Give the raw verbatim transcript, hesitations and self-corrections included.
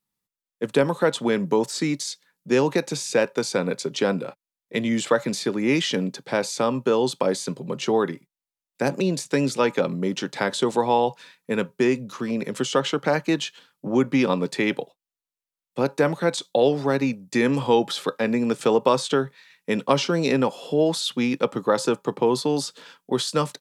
If Democrats win both seats, they'll get to set the Senate's agenda and use reconciliation to pass some bills by simple majority. That means things like a major tax overhaul and a big green infrastructure package would be on the table. But Democrats already dim hopes for ending the filibuster and ushering in a whole suite of progressive proposals were snuffed